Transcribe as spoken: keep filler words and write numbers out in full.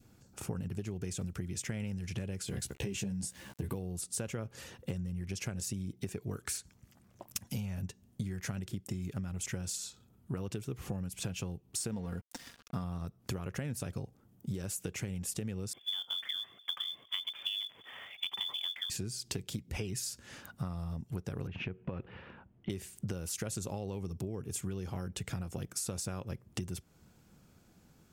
for an individual based on their previous training, their genetics, their expectations, their goals, et cetera. And then you're just trying to see if it works. And you're trying to keep the amount of stress relative to the performance potential similar uh, throughout a training cycle. Yes, the training stimulus to keep pace um, with that relationship, but if the stress is all over the board, it's really hard to kind of like suss out, like, did this